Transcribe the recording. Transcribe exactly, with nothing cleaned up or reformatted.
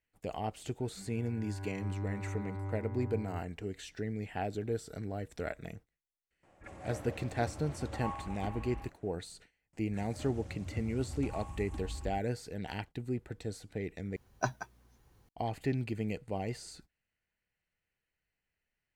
The obstacles seen in these games range from incredibly benign to extremely hazardous and life-threatening. As the contestants attempt to navigate the course, the announcer will continuously update their status and actively participate in the often giving advice